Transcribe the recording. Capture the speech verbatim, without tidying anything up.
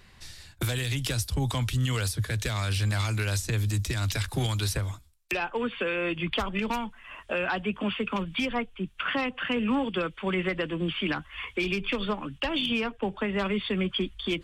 Valérie Castro-Campigno, la secrétaire générale de la C F D T Interco en Deux-Sèvres. La hausse euh, du carburant euh, a des conséquences directes et très très lourdes pour les aides à domicile. Et il est urgent d'agir pour préserver ce métier qui est